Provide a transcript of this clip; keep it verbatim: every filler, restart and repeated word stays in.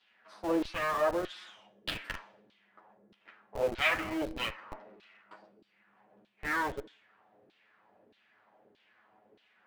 twenty-four hours. And how to use them. Here's